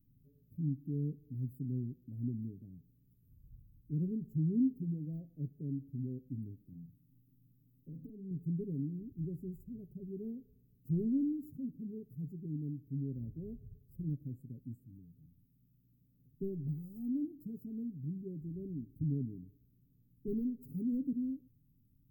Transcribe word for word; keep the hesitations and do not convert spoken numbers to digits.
함께 말씀을 나눕니다. 여러분, 좋은 부모가 어떤 부모입니까? 어떤 분들은 이것을 생각하기를 좋은 성품을 가지고 있는 부모라고 생각할 수가 있습니다. 또 많은 재산을 물려주는 부모님, 또는 자녀들이